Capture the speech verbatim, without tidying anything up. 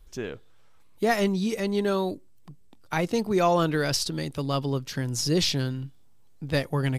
too. Yeah, and you, and you know, I think we all underestimate the level of transition that we're going to